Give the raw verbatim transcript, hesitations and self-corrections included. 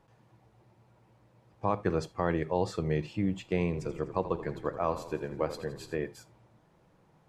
The Populist Party also made huge gains as Republicans were ousted in western states.